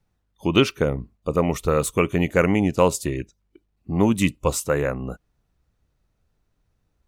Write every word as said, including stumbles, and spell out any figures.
Худышка, потому что сколько ни корми, не толстеет. Нудит постоянно.